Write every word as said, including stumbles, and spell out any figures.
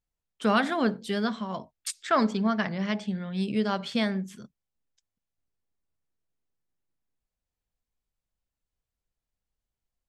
主要是我觉得好，这种情况感觉还挺容易遇到骗子。